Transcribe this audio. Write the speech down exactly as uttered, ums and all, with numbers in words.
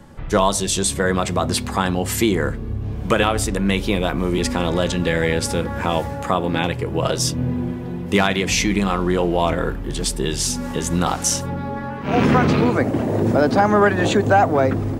Jaws is just very much about this primal fear. But obviously the making of that movie is kind of legendary as to how problematic it was. The idea of shooting on real water, it just is, is nuts. The whole front's moving. By the time we're ready to shoot that way,